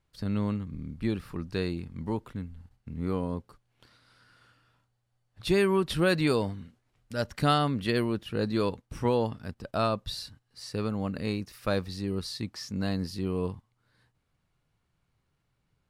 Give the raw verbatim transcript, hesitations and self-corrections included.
Afternoon, beautiful day in Brooklyn, New York. j root radio dot com, j root radio pro at the apps, seven one eight, five zero six, nine zero